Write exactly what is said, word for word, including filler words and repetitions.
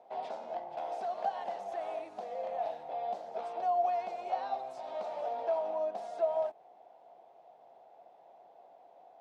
Somebody save me. There's no way out. I know what's on.